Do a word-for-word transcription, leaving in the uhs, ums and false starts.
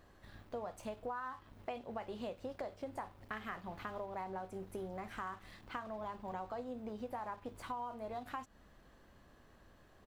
ตรวจเช็คว่าเป็นอุบัติเหตุที่เกิดขึ้นจากอาหารของทางโรงแรมเราจริงๆนะคะทางโรงแรมของเราก็ยินดีที่จะรับผิดชอบในเรื่องค่า